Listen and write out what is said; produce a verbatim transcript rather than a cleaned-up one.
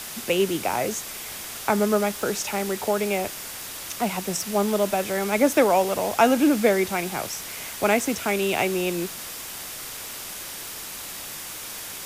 baby, guys. I remember my first time recording it. I had this one little bedroom. I guess they were all little. I lived in a very tiny house. When I say tiny, I mean